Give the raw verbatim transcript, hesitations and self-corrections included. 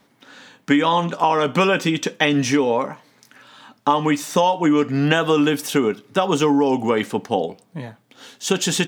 beyond our ability to endure, and we thought we would never live through it. That was a rogue way for Paul. Yeah. Such a